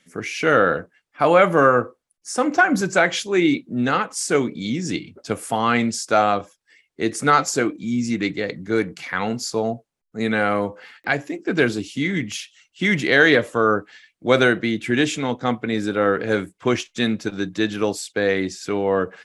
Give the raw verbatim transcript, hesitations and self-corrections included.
For sure. However, sometimes it's actually not so easy to find stuff. It's not so easy to get good counsel. You know, I think that there's a huge, huge area for whether it be traditional companies that are have pushed into the digital space or